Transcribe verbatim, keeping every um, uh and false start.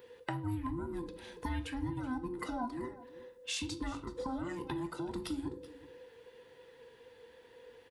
aware a moment that I tried the knob and called her. She did not reply, and I called again.